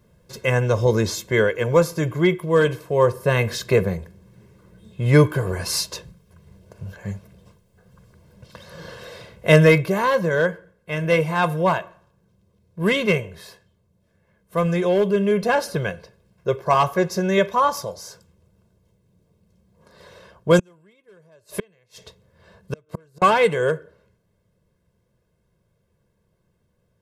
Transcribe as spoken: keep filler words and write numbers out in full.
and the Holy Spirit. And what's the Greek word for thanksgiving? Eucharist. Okay. And they gather and they have what? Readings from the Old and New Testament, the prophets and the apostles. When the reader has finished, the presider